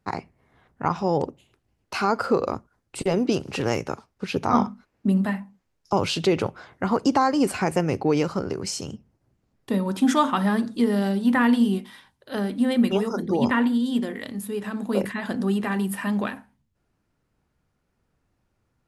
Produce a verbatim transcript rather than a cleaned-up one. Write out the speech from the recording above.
然后塔可卷饼之类的，不知道。嗯，明白。哦，是这种。然后意大利菜在美国也很流行，对，我听说好像呃，意大利呃，因为美国也有很多意大很多。利裔的人，所以他们会对。开很多意大利餐馆。